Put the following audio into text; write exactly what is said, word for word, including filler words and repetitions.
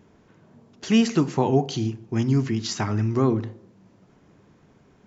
Please look for Okey when you reach Sallim Road.